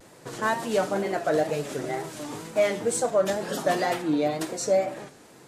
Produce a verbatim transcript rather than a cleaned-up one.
Happy ako na napalagay ko na. And gusto ko nakikita lagi yan kasi